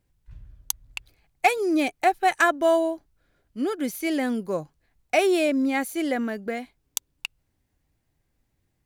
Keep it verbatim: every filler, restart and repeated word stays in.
Enye eƒe abɔwo, nuɖusi le ŋgɔ eye miasi le megbe.